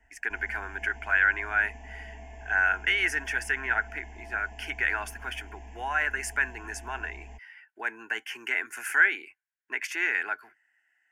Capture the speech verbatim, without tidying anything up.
He's going to become a Madrid player anyway. Um, it is interesting. You know, I, you know, I keep getting asked the question, but why are they spending this money when they can get him for free next year? Like,